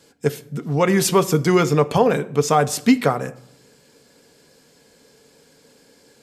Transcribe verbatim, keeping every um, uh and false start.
If what are you supposed to do as an opponent besides speak on it?